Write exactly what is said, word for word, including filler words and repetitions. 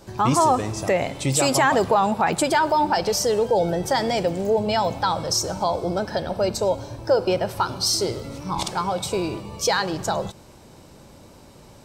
彼此分享。对，居家, 居家的关怀，居家关怀就是如果我们站内的屋没有到的时候，我们可能会做个别的访视，好，然后去家里找